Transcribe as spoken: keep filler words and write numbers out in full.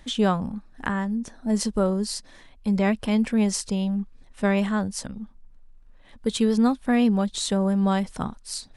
young and, I suppose, in their country esteem, very handsome. But she was not very much so in my thoughts,